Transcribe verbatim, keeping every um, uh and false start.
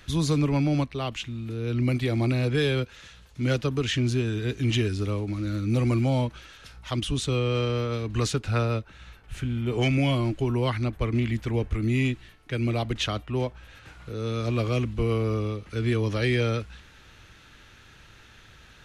زوزا نورمالمون ما تلعبش المانديا معناها هذا ما يعتبرش انجاز راهو معناها نورمالمون حمصوصه بلاصتها في الاوموا نقولوا احنا بارمي لي تروا بريمي كان ما لعبتش على الطلوع أه الله غالب هذه أه وضعيه